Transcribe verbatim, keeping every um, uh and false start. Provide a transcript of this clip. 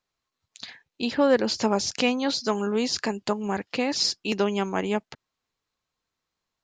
Hijo de los tabasqueños don Luis Cantón Márquez y doña María Polo.